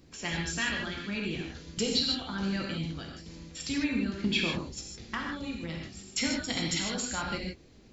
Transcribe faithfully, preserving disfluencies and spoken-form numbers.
X M satellite radio, digital audio input, steering wheel controls, alloy rims, tilt and telescopic